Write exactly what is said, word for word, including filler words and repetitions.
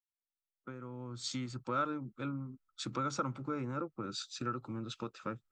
pero si se puede dar el, el- si puede gastar un poco de dinero, pues sí le recomiendo Spotify.